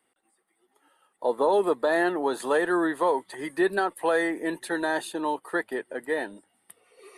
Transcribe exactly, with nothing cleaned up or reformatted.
Although the ban was later revoked, he did not play international cricket again.